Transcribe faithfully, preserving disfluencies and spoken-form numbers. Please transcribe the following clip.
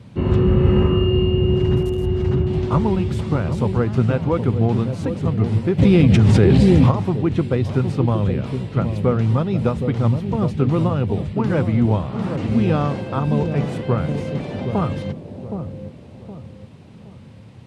Amel Express operates a network of more than six hundred fifty agencies, half of which are based in Somalia. Transferring money thus becomes fast and reliable wherever you are. We are Amel Express. Fast.